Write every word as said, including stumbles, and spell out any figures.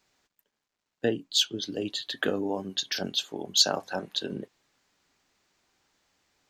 Bates was later to go on to transform Southampton